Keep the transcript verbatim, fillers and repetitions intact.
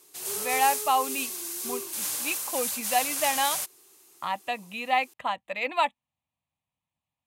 वेळार पावली म्हूण इतली खोशी जाली जाणा, आतां गिरायक खात्रेन वाडटलें.